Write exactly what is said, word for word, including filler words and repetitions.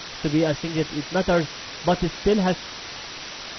to be, I think that it matters, but it still has